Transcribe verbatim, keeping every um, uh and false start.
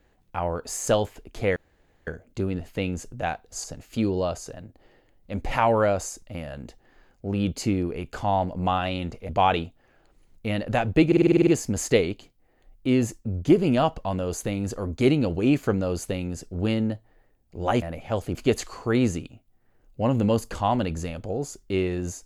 our self-care, doing the things that fuel us and empower us and lead to a calm mind and body. And that biggest mistake is giving up on those things or getting away from those things when life and a healthy gets crazy. One of the most common examples is